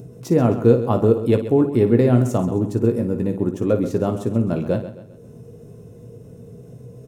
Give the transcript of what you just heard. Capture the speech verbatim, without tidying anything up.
മരിച്ചയാൾക്ക് അത് എപ്പോൾ എവിടെയാണ് സംഭവിച്ചത് എന്നതിനെക്കുറിച്ചുള്ള വിശദാംശങ്ങൾ നൽകാൻ